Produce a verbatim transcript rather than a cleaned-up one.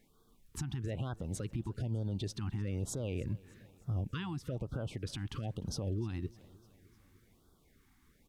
sometimes that happens. Like, people come in and just don't have anything to say, and um, I always felt the pressure to start talking, so I would.